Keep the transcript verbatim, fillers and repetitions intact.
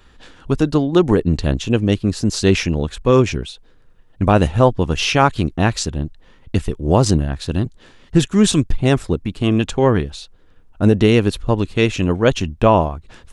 with a deliberate intention of making sensational exposures. And by the help of a shocking accident, if it was an accident, his gruesome pamphlet became notorious. On the day of its publication, a wretched dog,